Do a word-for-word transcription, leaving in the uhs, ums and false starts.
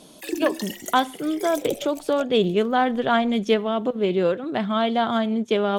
Yok, aslında be çok zor değil. Yıllardır aynı cevabı veriyorum ve hâlâ aynı cevabı